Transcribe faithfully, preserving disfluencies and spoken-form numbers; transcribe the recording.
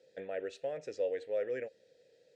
And my response is always, well, I really don't